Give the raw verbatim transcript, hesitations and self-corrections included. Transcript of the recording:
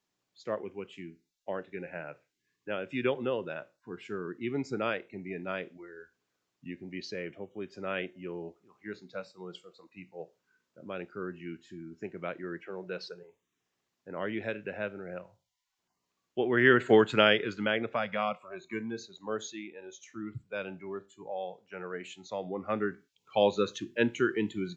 Start with what you aren't going to have. Now, if you don't know that for sure, even tonight can be a night where you can be saved. Hopefully tonight you'll, you'll hear some testimonies from some people that might encourage you to think about your eternal destiny. And are you headed to heaven or hell? What we're here for tonight is to magnify God for his goodness, his mercy, and his truth that endureth to all generations. Psalm one hundred calls us to enter into his